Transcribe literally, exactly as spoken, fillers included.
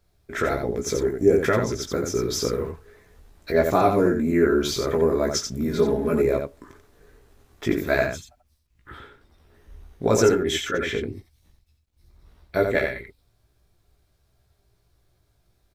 travel, but so yeah, travel's expensive. So I got five hundred years. So I don't want to like use all my money up too fast. Wasn't a restriction. Okay.